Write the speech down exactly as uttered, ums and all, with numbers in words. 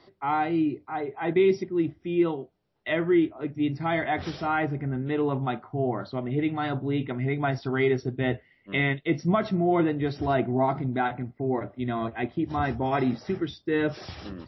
I, I, I basically feel every, like the entire exercise, like in the middle of my core. So I'm hitting my oblique, I'm hitting my serratus a bit, mm. and it's much more than just like rocking back and forth. You know, I keep my body super stiff, mm.